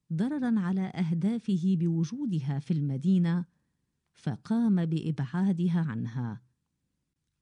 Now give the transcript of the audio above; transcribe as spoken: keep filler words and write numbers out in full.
ضررا على أهدافه بوجودها في المدينة، فقام بإبعادها عنها.